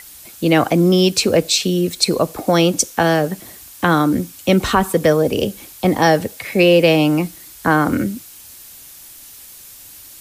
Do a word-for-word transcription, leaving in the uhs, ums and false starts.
you know, a need to achieve to a point of um, impossibility and of creating um,